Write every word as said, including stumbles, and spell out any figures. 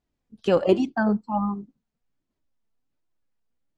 kiểu editor cho.